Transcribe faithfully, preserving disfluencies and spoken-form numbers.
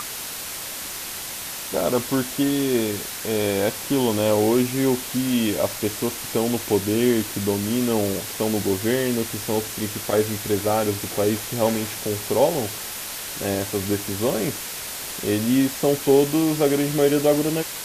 Cara, porque é aquilo, né? Hoje o que as pessoas que estão no poder, que dominam, que estão no governo, que são os principais empresários do país que realmente controlam, né, essas decisões, eles são todos, a grande maioria do agronegócio.